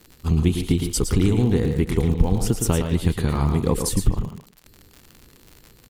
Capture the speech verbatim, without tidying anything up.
waren wichtig zur Klärung der Entwicklung bronzezeitlicher Keramik auf Zypern.